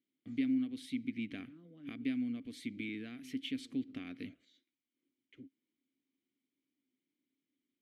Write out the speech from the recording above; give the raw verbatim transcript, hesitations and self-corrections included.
Abbiamo una possibilità, abbiamo una possibilità se ci ascoltate.